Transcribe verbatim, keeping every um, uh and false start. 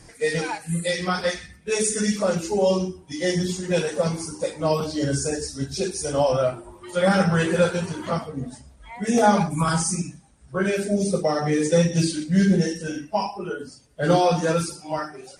It, it, it, it basically controlled the industry when it comes to technology in a sense with chips and all that. So they had to break it up into companies. We have Massey bringing foods to Barbados, then distributing it to Populars and all the other supermarkets.